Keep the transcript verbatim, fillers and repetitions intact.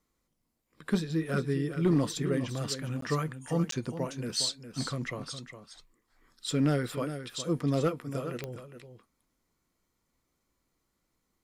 Because it's uh, the luminosity range mask going to drag onto the brightness and contrast. So now if I just open that up with that little